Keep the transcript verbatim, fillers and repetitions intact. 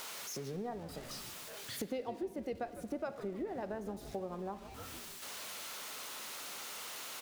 C'est génial en fait. C'était, en plus, c'était pas, c'était pas prévu à la base dans ce programme-là.